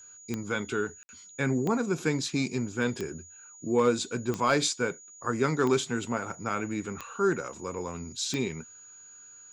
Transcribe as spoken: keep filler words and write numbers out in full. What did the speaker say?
inventor. And one of the things he invented was a device that our younger listeners might not have even heard of, let alone seen.